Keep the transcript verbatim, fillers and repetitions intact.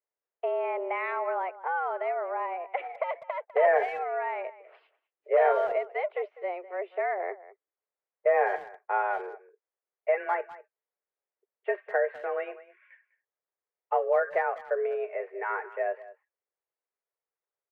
And now we're like, oh, they were right. Yeah. They were right. Yeah. So it's interesting for sure. Yeah. Um, and like, just personally, a workout for me is not just